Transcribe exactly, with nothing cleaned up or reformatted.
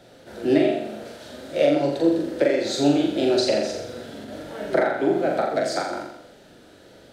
nem é tudo presume inocência. Praduga está conversando.